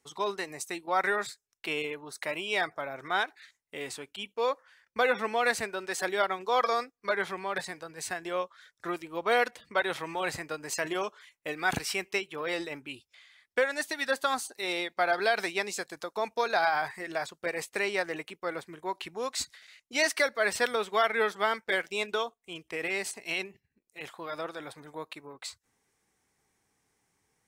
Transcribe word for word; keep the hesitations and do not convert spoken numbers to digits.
los Golden State Warriors que buscarían para armar eh, su equipo. Varios rumores en donde salió Aaron Gordon, varios rumores en donde salió Rudy Gobert, varios rumores en donde salió el más reciente Joel Embiid. Pero en este video estamos eh, para hablar de Giannis Antetokounmpo, la, la superestrella del equipo de los Milwaukee Bucks. Y es que al parecer los Warriors van perdiendo interés en el jugador de los Milwaukee Bucks.